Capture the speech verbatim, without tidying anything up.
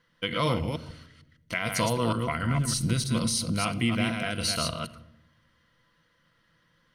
Like, oh, well, that's all the requirements? This must not be that bad a start.